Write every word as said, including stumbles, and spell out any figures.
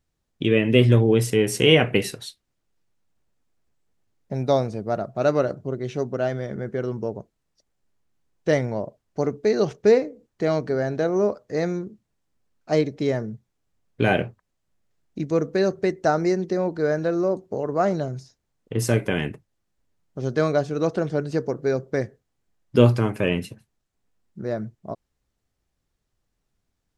y vendés los U S D C a pesos. Entonces, para, para, para, porque yo por ahí me, me pierdo un poco. Tengo, por P dos P, tengo que venderlo en AirTM. Claro, Y por P dos P también tengo que venderlo por Binance. exactamente. O sea, tengo que hacer dos transferencias por P dos P. Dos transferencias. Bien.